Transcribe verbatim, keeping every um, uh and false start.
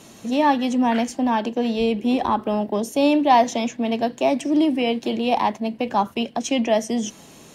ये आगे जो हमारा नेक्स्ट वन आर्टिकल, ये भी आप लोगों को सेम प्राइस रेंज में मिलेगा। कैजुअली वेयर के लिए एथनिक पे काफ़ी अच्छी ड्रेसेस